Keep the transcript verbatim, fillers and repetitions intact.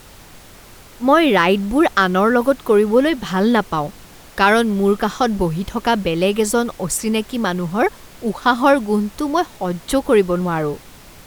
মই ৰাইডবোৰ আনৰ লগত কৰিবলৈ ভাল নাপাওঁ কাৰণ মোৰ কাষত বহি থকা বেলেগ এজন অচিনাকি মানুহৰ উশাহৰ গোন্ধটো মই সহ্য কৰিব নোৱাৰোঁ।